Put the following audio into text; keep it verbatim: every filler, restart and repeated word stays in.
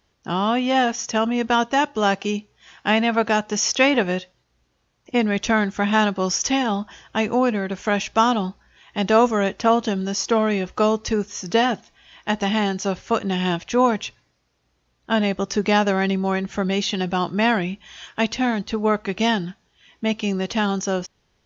"Oh, yes, tell me about that, Blackie. I never got the straight of it." In return for Hannibal's tale I ordered a fresh bottle, and over it told him the story of Goldtooth's death at the hands of Foot and a Half George. Unable to gather any more information about Mary, I turned to work again, making the towns of